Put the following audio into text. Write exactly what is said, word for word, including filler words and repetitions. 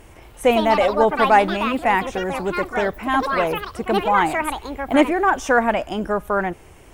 saying that it will provide manufacturers with a clear pathway to compliance. And if you're not sure how to anchor for an